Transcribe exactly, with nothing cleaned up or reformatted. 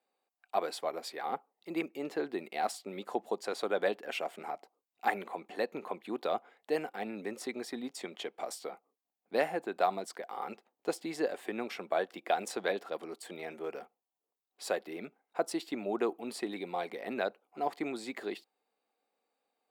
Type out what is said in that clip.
Aber es war das Jahr, in dem Intel den ersten Mikroprozessor der Welt erschaffen hat. Einen kompletten Computer, der in einen winzigen Siliziumchip passte. Wer hätte damals geahnt, dass diese Erfindung schon bald die ganze Welt revolutionieren würde? Seitdem hat sich die Mode unzählige Mal geändert und auch die Musikrichtung